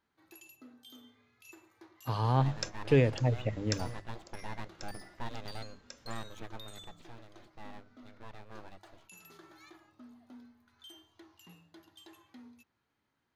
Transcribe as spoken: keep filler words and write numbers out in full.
啊，这也太便宜了。